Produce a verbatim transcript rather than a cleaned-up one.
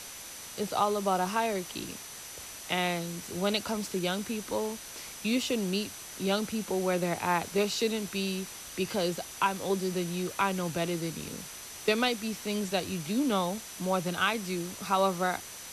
it's all about a hierarchy. And when it comes to young people, you should meet young people where they're at. There shouldn't be, because I'm older than you, I know better than you. There might be things that you do know more than I do. However,